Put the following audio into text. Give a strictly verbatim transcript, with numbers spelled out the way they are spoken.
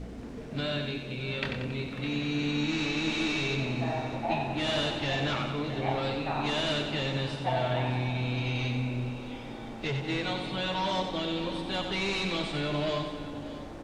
مالك يوم الدين إياك نعبد وإياك نستعين اهدنا الصراط المستقيم صراط